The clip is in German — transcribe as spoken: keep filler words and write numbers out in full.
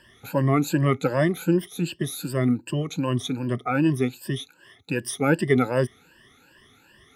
Von neunzehnhundertdreiundfünfzig bis zu seinem Tod neunzehnhunderteinundsechzig der zweite General